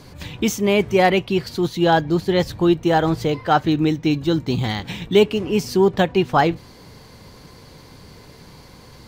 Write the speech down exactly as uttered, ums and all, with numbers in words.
इस नए त्यारे की खसूसियात दूसरे सुखोई त्यारों से काफ़ी मिलती जुलती हैं, लेकिन इस सू थर्टी फाइव